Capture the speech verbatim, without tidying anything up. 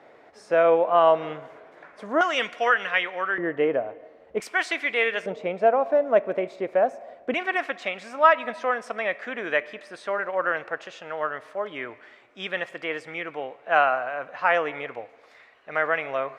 So um, it's really important how you order your data, especially if your data doesn't change that often, like with H D F S. But even if it changes a lot, you can store it in something like Kudu that keeps the sorted order and partition order for you, even if the data is mutable, uh, highly mutable. Am I running low?